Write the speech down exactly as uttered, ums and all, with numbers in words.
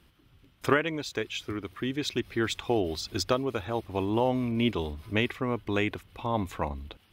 Threading the stitch through the previously pierced holes is done with the help of a long needle made from a blade of palm frond.